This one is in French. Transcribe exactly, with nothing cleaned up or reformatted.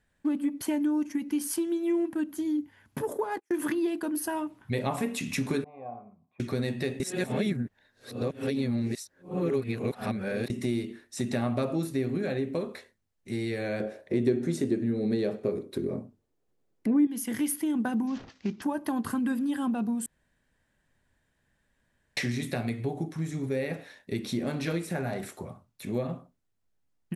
Jouer du piano, tu étais si mignon, petit. Pourquoi tu vrillais comme ça? Mais en fait, tu, tu connais, tu connais peut-être. C'est horrible. C'est horrible, mais c'est horrible. Euh, C'était, c'était un babos des rues à l'époque. Et, euh, et depuis, c'est devenu mon meilleur pote, tu vois. Oui, mais c'est resté un babos. Et toi, t'es en train de devenir un babos. Je suis juste un mec beaucoup plus ouvert et qui enjoy sa life, quoi. Tu vois?